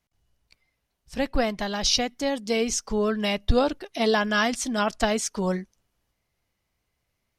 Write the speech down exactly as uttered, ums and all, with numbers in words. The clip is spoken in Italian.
Frequenta la Shatter Day School Network e la Niles North High School.